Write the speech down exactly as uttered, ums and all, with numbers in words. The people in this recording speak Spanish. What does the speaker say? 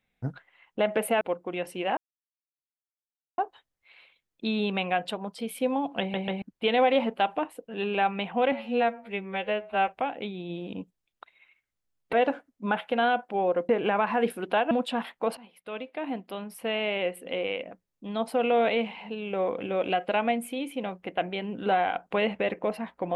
¿Ah? La empecé a por curiosidad y me enganchó muchísimo. Eh, tiene varias etapas. La mejor es la primera etapa y ver más que nada por la vas a disfrutar muchas cosas históricas, entonces eh, no solo es lo, lo- la trama en sí, sino que también la puedes ver cosas como